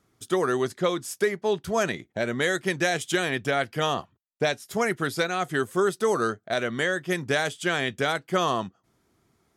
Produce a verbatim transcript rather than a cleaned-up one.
Order with code staple twenty at american giant dot com. That's twenty percent off your first order at american giant dot com